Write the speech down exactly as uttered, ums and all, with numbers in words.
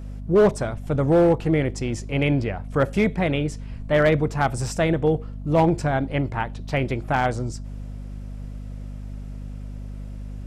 water for the rural communities in India. For a few pennies, they are able to have a sustainable, long-term impact, changing thousands